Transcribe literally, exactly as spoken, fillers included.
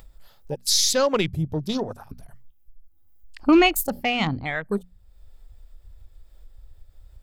that so many people deal with out there. Who makes the fan, Eric? Would